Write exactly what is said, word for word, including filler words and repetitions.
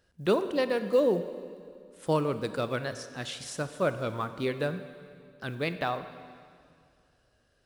Don't let her go, followed the governess as she suffered her martyrdom and went out.